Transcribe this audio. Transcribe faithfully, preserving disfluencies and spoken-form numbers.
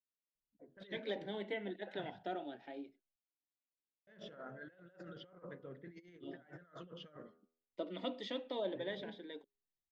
شكلك ناوي تعمل أكلة محترمة الحقيقة. ماشي يعني، لا- لازم نشرف. انت قلت لي ايه؟ قلت لي اه. عايزين عزومه تشرف. طب نحط شطة ولا بلاش عشان لا يكون